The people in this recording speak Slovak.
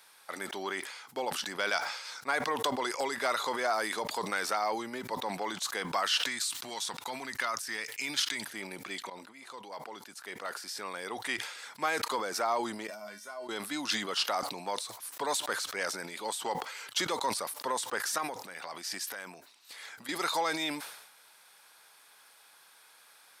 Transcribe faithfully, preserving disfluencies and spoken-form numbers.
Garnitúry bolo vždy veľa. Najprv to boli oligarchovia a ich obchodné záujmy, potom voličské bašty, spôsob komunikácie, inštinktívny príklon k východu a politickej praxi silnej ruky, majetkové záujmy a aj záujem využívať štátnu moc v prospech spriaznených osôb, či dokonca v prospech samotnej hlavy systému. Vyvrcholením